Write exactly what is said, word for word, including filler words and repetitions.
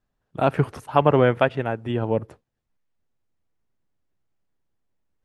لا، في خطوط حمراء ما ينفعش نعديها برضه.